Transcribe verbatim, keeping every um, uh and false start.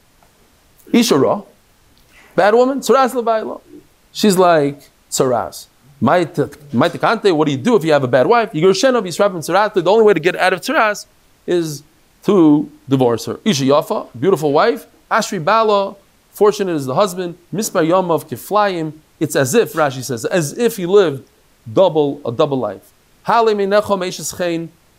Isha ra, bad woman, tzaras lebayla. She's like tzaras. Maitikante, what do you do if you have a bad wife? You go shenov, yisrab and tzaras. The only way to get out of tzaras is to divorce her. Isha yafa, beautiful wife. Ashri bala, fortunate is the husband. Mispar yamav kiflayim. It's as if, Rashi says, as if he lived double a double life. Hale meinecho meishes chein.